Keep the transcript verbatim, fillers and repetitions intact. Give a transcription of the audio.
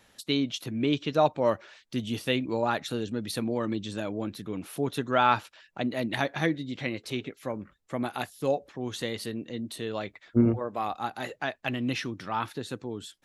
stage to make it up, or did you think, well, actually there's maybe some more images that I want to go and photograph, and and how, how did you kind of take it from from a, a thought process in, into like mm. more of a, a, a an initial draft, I suppose?